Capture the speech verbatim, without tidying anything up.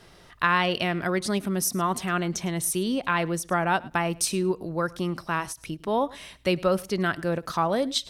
I am originally from a small town in Tennessee. I was brought up by two working class people. They both did not go to college.